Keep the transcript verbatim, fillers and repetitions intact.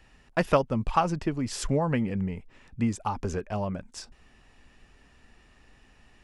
I felt them positively swarming in me, these opposite elements.